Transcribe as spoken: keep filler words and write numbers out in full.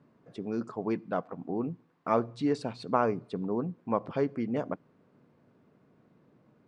ជំងឺ COVID ដប់ប្រាំបួន ឲ្យជាសះស្បើយចំនួន ยี่สิบสอง នាក់